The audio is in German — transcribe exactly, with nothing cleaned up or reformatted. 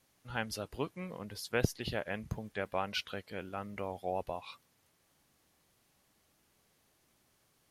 Mannheim-Saarbrücken und ist westlicher Endpunkt der Bahnstrecke Landau–Rohrbach.